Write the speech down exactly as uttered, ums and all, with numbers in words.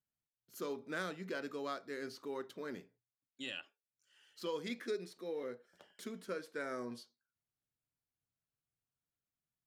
So now you got to go out there and score twenty. Yeah. So he couldn't score two touchdowns